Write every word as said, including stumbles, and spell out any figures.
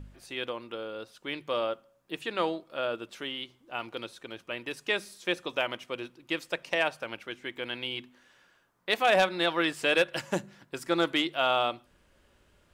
see it on the screen, but if you know uh, the tree, I'm gonna, gonna explain. This gives physical damage, but it gives the chaos damage, which we're gonna need. If I haven't already said it, it's gonna be um,